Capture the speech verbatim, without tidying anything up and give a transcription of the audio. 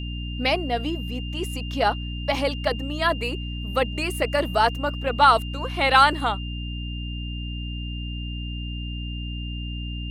ਮੈਂ ਨਵੀਂ ਵਿੱਤੀ ਸਿੱਖਿਆ ਪਹਿਲਕਦਮੀਆਂ ਦੇ ਵੱਡੇ ਸਕਰਵਾਤਮਕ ਪ੍ਰਭਾਵ ਤੋਂ ਹੈਰਾਨ ਹਾਂ।